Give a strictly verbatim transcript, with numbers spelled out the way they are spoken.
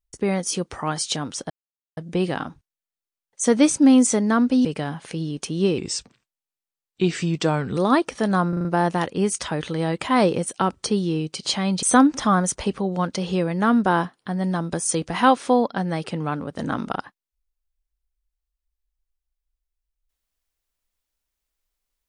experience your price jumps are bigger. So this means the number is bigger for you to use. If you don't like the number, that is totally okay. It's up to you to change it. Sometimes people want to hear a number and the number's super helpful and they can run with the number.